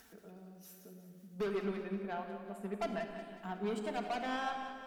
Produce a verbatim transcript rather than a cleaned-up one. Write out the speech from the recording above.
byl jednou jeden král, vlastně vypadne. A mě ještě napadá,